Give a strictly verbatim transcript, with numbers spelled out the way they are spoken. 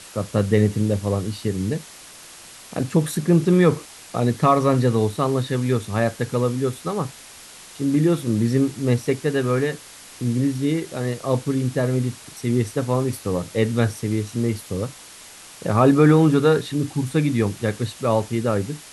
Hatta denetimde falan iş yerinde. Hani çok sıkıntım yok. Hani tarzanca da olsa anlaşabiliyorsun. Hayatta kalabiliyorsun ama şimdi biliyorsun bizim meslekte de böyle İngilizceyi hani upper intermediate seviyesinde falan istiyorlar. Advanced seviyesinde istiyorlar. E, hal böyle olunca da şimdi kursa gidiyorum yaklaşık bir altı yedi aydır.